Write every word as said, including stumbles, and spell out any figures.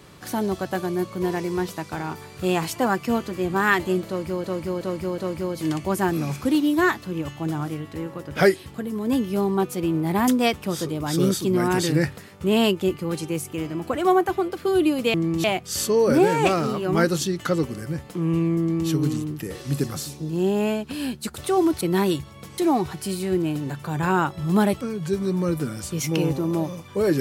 たくさんの方が亡くなられましたから、えー、明日は京都では伝統行道行道行道行事の五山の送り火が執り行われるということで、はい、これもね祇園祭りに並んで京都では人気のある、ねね、行事ですけれども、これもまた本当風流で、うん、そうやね、ね、まあ、いい毎年家族でねうん食事行って見てますね。塾長もってないもちろんはちじゅうねんだから生まれ全然生まれてないですけれども、も親父